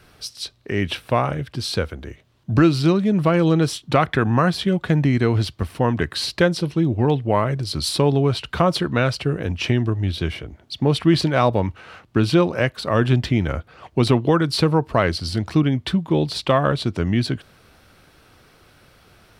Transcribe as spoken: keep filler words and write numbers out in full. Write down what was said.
age five to seventy. Brazilian violinist Doctor Marcio Candido has performed extensively worldwide as a soloist, concertmaster, and chamber musician. His most recent album, Brazil X Argentina, was awarded several prizes, including two gold stars at the Music